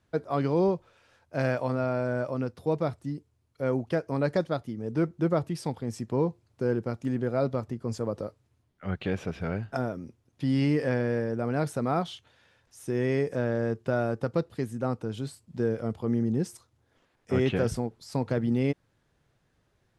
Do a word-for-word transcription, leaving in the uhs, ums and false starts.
fait, en gros, euh, on a, on a trois partis, euh, ou quatre, on a quatre partis, mais deux, deux partis qui sont principaux. T'as le Parti libéral, le Parti conservateur. Ok, ça c'est vrai. Euh, Puis euh, la manière que ça marche, c'est euh, t'as t'as pas de président, t'as juste de- un premier ministre et Ok. t'as son, son cabinet